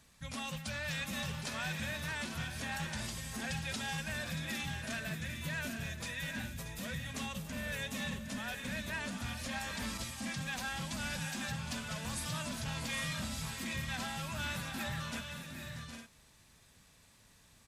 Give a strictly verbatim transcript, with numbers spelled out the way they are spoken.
قمر بينك وبين الشاب الجمال اللي بلد الجبتين وقمر بينك وبين الشاب منها ورد ما وصل الخميس منها ورد